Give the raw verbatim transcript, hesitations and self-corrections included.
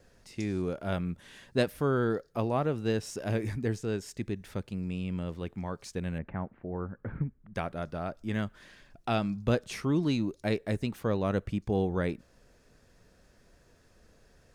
too, um, that for a lot of this, uh, there's a stupid fucking meme of like Marx didn't account for dot, dot, dot, you know? Um, but truly, I, I think for a lot of people, right,